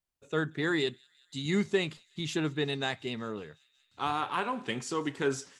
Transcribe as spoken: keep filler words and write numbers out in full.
third period. Do you think he should have been in that game earlier? Uh, I don't think so, because